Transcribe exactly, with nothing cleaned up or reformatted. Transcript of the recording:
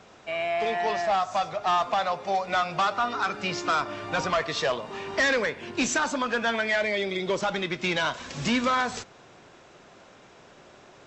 Yes. Tungkol sa pagpanaw uh, po ng batang artista na si Marquisiello. Anyway, isa sa magandang nangyari ngayong linggo, sabi ni Bettina, Divas